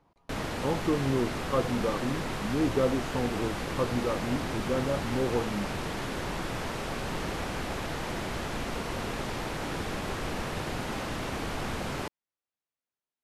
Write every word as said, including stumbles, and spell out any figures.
Antonio Stradivari, né d'Alessandro Stradivari et d'Anna Moroni.